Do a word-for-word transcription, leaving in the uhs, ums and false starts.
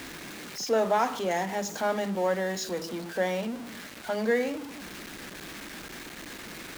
Slovakia has common borders with Ukraine, Hungary,